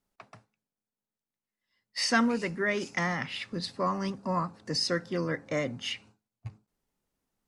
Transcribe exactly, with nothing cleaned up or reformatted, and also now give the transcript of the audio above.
Some of the grey ash was falling off the circular edge.